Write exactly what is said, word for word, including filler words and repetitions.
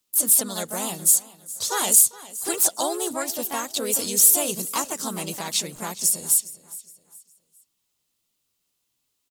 and similar brands. Plus, Quince only works with factories that use safe and ethical manufacturing practices.